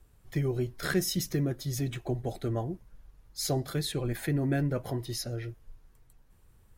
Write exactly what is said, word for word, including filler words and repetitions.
Théorie très systématisée du comportement, centrée sur les phénomènes d'apprentissage.